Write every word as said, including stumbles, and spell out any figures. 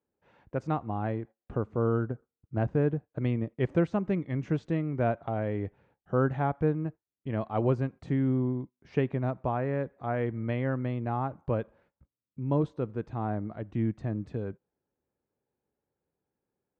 That's not my preferred method. I mean, if there's something interesting that I heard happen, you know, I wasn't too shaken up by it, I may or may not, but most of the time I do tend to